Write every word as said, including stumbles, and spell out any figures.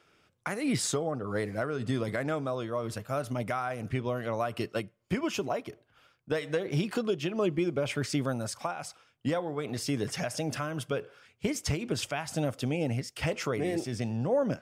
I think he's so underrated. I really do. Like, I know, Melo, you're always like, oh, that's my guy, and people aren't going to like it. Like, people should like it. They, they, he could legitimately be the best receiver in this class. Yeah, we're waiting to see the testing times, but his tape is fast enough to me, and his catch radius Man, is enormous.